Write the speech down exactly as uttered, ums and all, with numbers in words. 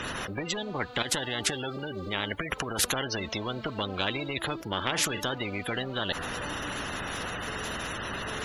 Vision भट्टाचार्याचे लग्न ज्ञानपीठ पुरस्कार जैतिवंत बंगाली लेखक महाश्वेता देवीकडेन जाले।